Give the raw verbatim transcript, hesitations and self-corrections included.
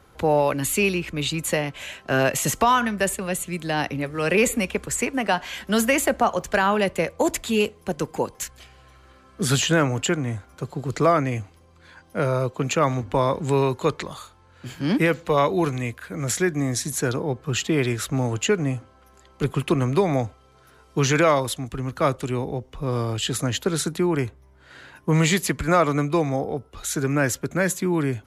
po naseljih Mežice. Se spomnim, da sem vas videla in je bilo res nekaj posebnega. No, zdaj se pa odpravljate od kje pa do kod? Začnemo v Črni, tako kot lani, končamo pa v Kotlah. Uh-huh. Je pa urnik naslednji, sicer ob štirih smo v Črni, pri Kulturnem domu. V Žerjavu smo pri Merkatorju ob šestnajst štirideset uri. V Mežici pri Narodnem domu ob sedemnajst petnajst uri.